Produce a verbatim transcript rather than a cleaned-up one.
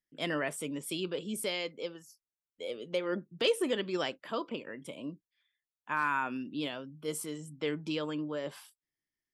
interesting to see. But he said it was it, they were basically going to be like co-parenting. Um, you know, this is they're dealing with